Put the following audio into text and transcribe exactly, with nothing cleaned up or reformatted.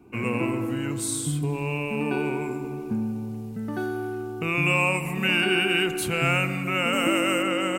Love you so, love me tender.